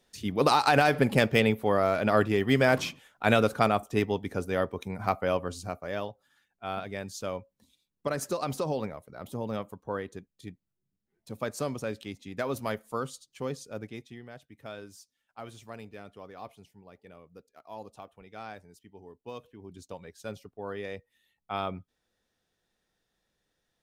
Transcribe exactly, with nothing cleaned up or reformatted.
he will. I, and I've been campaigning for uh, an R D A rematch. I know that's kind of off the table because they are booking Rafael versus Rafael uh, again. So, but I still, I'm still holding out for that. I'm still holding out for Poirier to to to fight someone besides Gaethje. That was my first choice of the Gaethje rematch because I was just running down to all the options from like, you know, the, all the top twenty guys, and there's people who are booked, people who just don't make sense for Poirier. Um,